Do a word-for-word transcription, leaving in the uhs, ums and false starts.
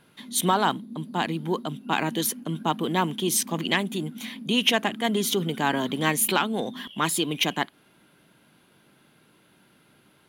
Semalam, empat ribu empat ratus empat puluh enam kes COVID sembilan belas dicatatkan di seluruh negara dengan Selangor masih mencatat